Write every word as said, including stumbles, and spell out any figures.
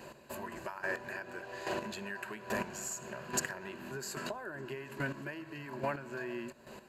before you buy it and have the engineer tweak things. You know, it's kind of neat. The supplier engagement may be one of the